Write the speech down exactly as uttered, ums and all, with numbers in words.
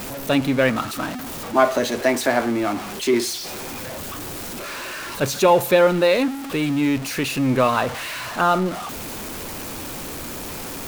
Thank you very much, mate. My pleasure. Thanks for having me on. Cheers. That's Joel Ferran there, the nutrition guy. Um,